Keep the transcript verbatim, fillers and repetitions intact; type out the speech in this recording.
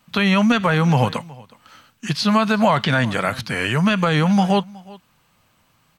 当に読めば読むほど、いつまでも飽きないんじゃなくて、読めば読むほ